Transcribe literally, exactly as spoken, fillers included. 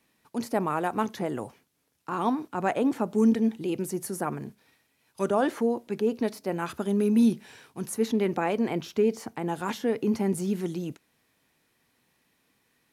und der Maler Marcello. Arm, aber eng verbunden leben sie zusammen. Rodolfo begegnet der Nachbarin Mimi und zwischen den beiden entsteht eine rasche, intensive Liebe.